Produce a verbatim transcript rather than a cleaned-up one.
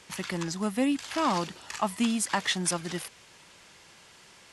Africans were very proud of these actions of the defense.